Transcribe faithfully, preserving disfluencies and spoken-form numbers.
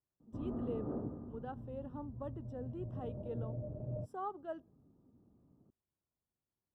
जीत लेब, मुदा फेर हम बड्ड जल्दी थाकि गेलहुँ। सब गलती